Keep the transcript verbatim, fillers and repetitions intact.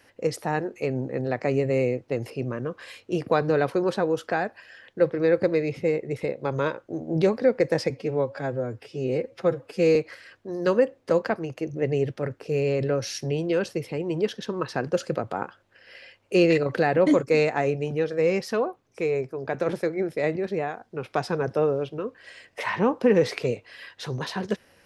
están en en la calle de de encima, ¿no? Y cuando la fuimos a buscar, lo primero que me dice dice: "Mamá, mm, yo creo que te has equivocado aquí, ¿eh? Porque no me toca a mí que venir, porque los niños", dice: "Hay niños que son más altos que papá". Y digo: "Claro, porque hay niños de eso que con catorce o quince años ya nos pasan a todos, ¿no?". "Claro, pero es que son más altos".